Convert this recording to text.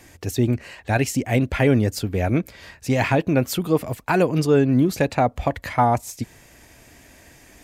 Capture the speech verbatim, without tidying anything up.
Deswegen lade ich Sie ein, Pionier zu werden. Sie erhalten dann Zugriff auf alle unsere Newsletter, Podcasts, die